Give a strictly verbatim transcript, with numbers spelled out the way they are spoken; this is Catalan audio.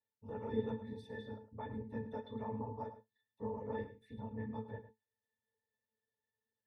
L'heroi i la princesa van intentar aturar el malvat, però l'heroi finalment va perdre.